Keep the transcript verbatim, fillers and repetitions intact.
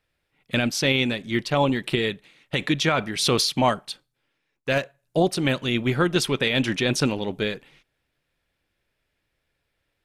And I'm saying that you're telling your kid, hey, good job, you're so smart. That ultimately, we heard this with Andrew Jensen a little bit.